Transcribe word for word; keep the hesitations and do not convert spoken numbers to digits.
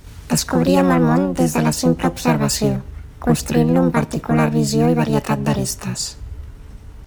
Descobríem el món des de la simple observació, construint-lo amb particular visió i varietat d'arestes.